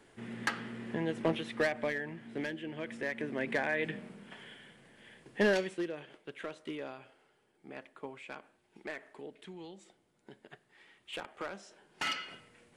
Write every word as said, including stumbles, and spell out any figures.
And this bunch of scrap iron. Some engine hooks to act as my guide. And obviously the, the trusty uh, Matco shop, Matco tools. Shop press.